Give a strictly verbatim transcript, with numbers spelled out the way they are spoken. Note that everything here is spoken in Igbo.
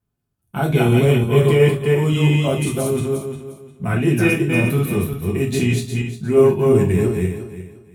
A ga-enwe oke oyi ọtụtụ malite n'ụtụtụ echi ruo mgbede.